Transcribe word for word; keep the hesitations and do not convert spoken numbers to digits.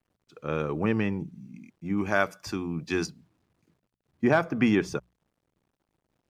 uh, women, you have to just, you have to be yourself.